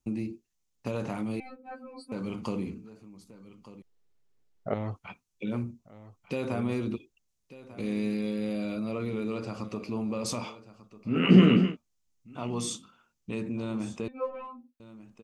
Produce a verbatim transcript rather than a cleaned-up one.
عندي ثلاث عمايل في المستقبل القريب. اه. تمام. ثلاث عماير دول، آه، انا راجل دلوقتي هخطط لهم بقى، صح؟ هبص، لقيت ان انا محتاج